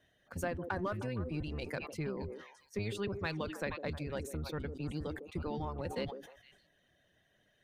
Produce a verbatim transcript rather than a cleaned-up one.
because I, I love doing beauty makeup too. So usually with my looks, I, I do like some sort of beauty look to go along with it.